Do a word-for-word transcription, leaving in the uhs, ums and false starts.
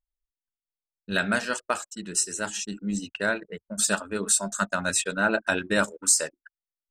La majeure partie de ses archives musicales est conservée au Centre international Albert Roussel.